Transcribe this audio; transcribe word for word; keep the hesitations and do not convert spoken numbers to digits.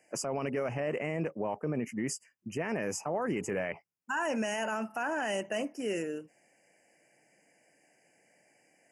So I want to go ahead and welcome and introduce Janice. How are you today? Hi, Matt. I'm fine. Thank you.